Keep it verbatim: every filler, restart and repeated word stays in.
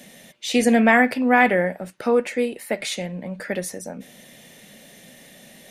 She is an American writer of poetry, fiction, and criticism.